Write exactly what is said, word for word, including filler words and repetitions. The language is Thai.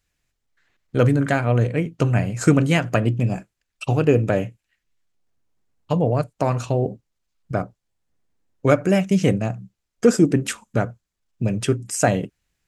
แล้วพี่ต้นกล้าเขาเลยเอ้ยตรงไหนคือมันแยกไปนิดนึงอ่ะเขาก็เดินไปเขาบอกว่าตอนเขาแบบเว็บแรกที่เห็นนะก็คือเป็นชุดแบบเหมือนชุดใส่